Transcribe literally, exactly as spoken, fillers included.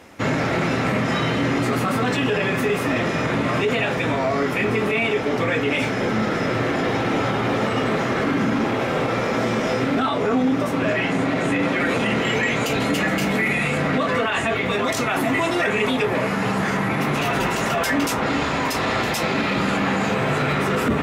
さすが順序レベルスリーですね。出てなくても全然全員力衰えてねなあ、俺も思ったそれ。もっとな、ひゃくもっとな、せんポイントぐらい売れていいとこ。